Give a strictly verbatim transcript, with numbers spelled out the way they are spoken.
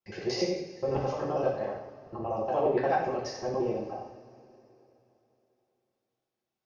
Ciclístic té una forma de creu, amb l'altar ubicat a l'extrem oriental.